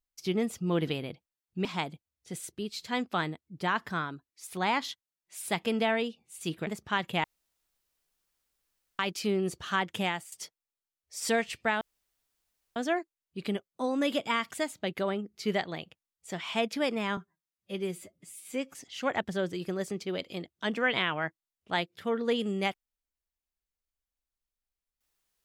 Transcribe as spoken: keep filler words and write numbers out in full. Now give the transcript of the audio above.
students motivated. Head to speechtimefun.com slash secondary secret. This podcast, iTunes podcast search browser. You can only get access by going to that link. So head to it now. It is six short episodes that you can listen to it in under an hour, like totally net